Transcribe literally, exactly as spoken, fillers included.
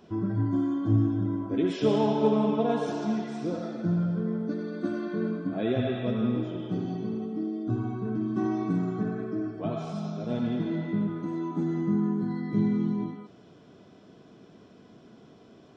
Пришел к вам проститься, а я бы под музыку вас хоронил.